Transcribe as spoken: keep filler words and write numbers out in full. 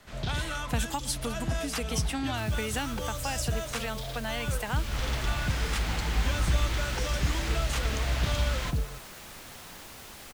Enfin, je crois qu'on se pose beaucoup plus de questions euh, que les hommes, parfois sur des projets entrepreneuriaux, et cetera.